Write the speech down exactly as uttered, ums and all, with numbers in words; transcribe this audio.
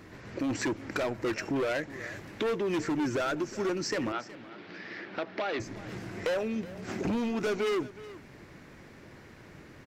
com o seu carro particular, todo uniformizado, furando semáforo. Rapaz, é um rumo da ver...